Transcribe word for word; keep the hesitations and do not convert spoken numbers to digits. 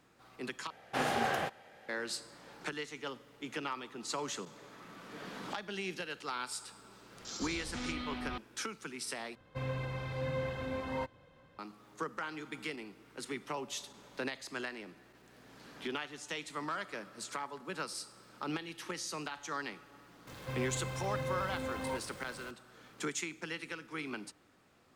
in the affairs, political, economic and social. I believe that at last, we as a people can truthfully say for a brand new beginning as we approached the next millennium. The United States of America has travelled with us on many twists on that journey. And your support for our efforts, Mister President, to achieve political agreement